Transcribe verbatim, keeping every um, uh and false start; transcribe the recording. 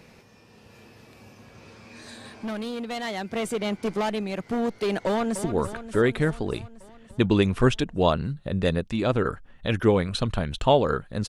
No niin, Venäjän presidentti Vladimir Putin on... Work very carefully, nibbling first at one and then at the other, and growing sometimes taller and